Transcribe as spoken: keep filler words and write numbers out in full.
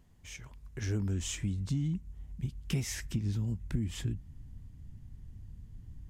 Je, je me suis dit, mais qu'est-ce qu'ils ont pu se